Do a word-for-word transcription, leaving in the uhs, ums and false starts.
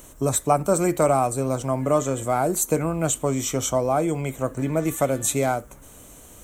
Les plantes litorals i les nombroses valls tenen una exposició solar i un microclima diferenciat.